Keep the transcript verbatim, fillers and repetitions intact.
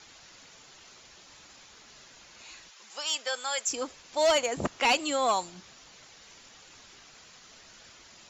Выйду ночью в поле с конем.